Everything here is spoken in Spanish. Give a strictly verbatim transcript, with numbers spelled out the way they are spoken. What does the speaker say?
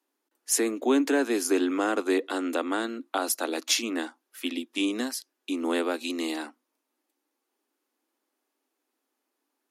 Se encuentra desde el Mar de Andaman hasta la China, Filipinas y Nueva Guinea.